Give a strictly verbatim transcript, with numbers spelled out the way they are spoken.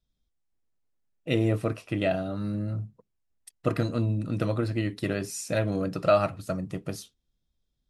Eh, porque quería, mm, porque un, un- un tema curioso que yo quiero es en algún momento trabajar justamente, pues,